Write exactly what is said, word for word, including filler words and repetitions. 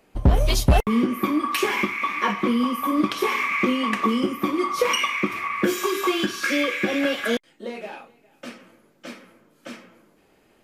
Bees in the trap, I bees in the trap, big bees in the trap. Bitches say shit and they ain't legal.